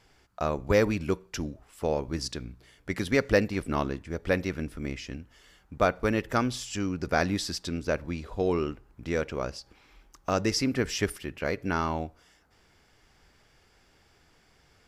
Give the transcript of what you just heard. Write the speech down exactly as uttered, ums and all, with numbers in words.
uh, where we look to for wisdom, because we have plenty of knowledge, we have plenty of information, but when it comes to the value systems that we hold dear to us, uh, they seem to have shifted right now.